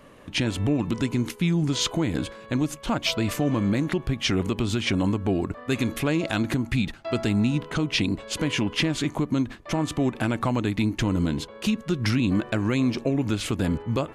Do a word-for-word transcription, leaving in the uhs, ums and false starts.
chessboard, but they can feel the squares, and with touch they form a mental picture of the position on the board. They can play and compete, but they need coaching, special chess equipment, transport and accommodating tournaments. Keep the Dream arrange all of this for them, but